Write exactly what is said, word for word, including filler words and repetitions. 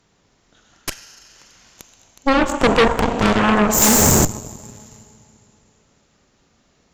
Я с тобой потерялась.